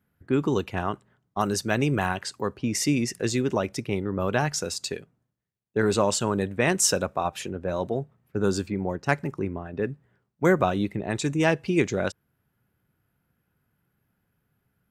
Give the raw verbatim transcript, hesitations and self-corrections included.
Google account on as many Macs or P Cs as you would like to gain remote access to. There is also an advanced setup option available for those of you more technically minded, whereby you can enter the I P address